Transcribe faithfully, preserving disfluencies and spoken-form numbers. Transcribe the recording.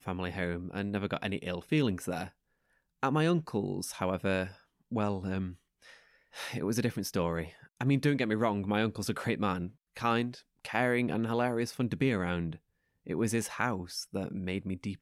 family home and never got any ill feelings there. At my uncle's, however, well, um, it was a different story. I mean, don't get me wrong, my uncle's a great man, kind, caring and hilarious fun to be around. It was his house that made me deeply